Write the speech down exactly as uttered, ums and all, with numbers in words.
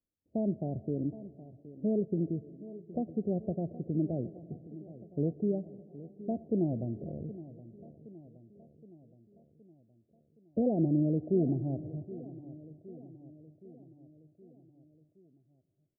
Fanfare-film, Helsinki, kaksituhattakaksikymmentäyksi. Lukija, Satu Naudankoulu. Elämäni oli kuuma harha.